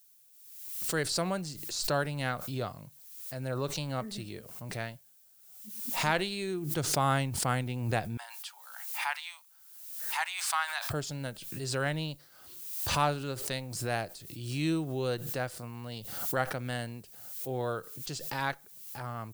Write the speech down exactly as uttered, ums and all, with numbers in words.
for if someone's starting out young and they're looking up to you, okay, how do you define finding that mentor? How do you how do you find that person? That is there any positive things that you would definitely recommend or just act um,